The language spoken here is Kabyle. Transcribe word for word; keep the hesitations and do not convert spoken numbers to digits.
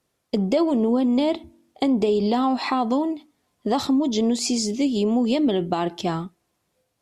Ddaw n wannar anda yella uḥaḍun, d axmuǧ n usizdeg yemmug am lberka.